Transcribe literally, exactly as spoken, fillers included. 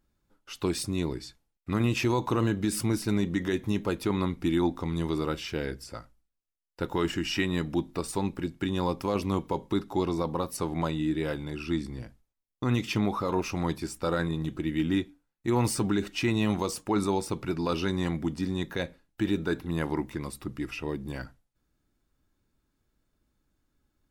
Что снилось? Но ничего, кроме бессмысленной беготни по темным переулкам, не возвращается. Такое ощущение, будто сон предпринял отважную попытку разобраться в моей реальной жизни. Но ни к чему хорошему эти старания не привели, и он с облегчением воспользовался предложением будильника передать меня в руки наступившего дня.